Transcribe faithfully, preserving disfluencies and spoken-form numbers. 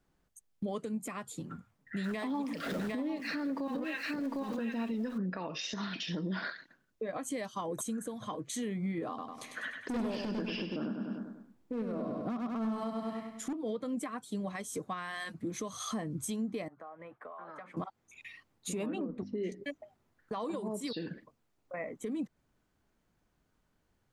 摩登家庭，你应该、哦、你可能应该我也看过，我也看过摩登家庭，就很搞笑，真的。对，而且好轻松，好治愈啊！对的，是的，是的。对的，嗯嗯。除了摩登家庭，我还喜欢，比如说很经典的那个叫什么《绝命毒师》、《老友记》。对，《绝命》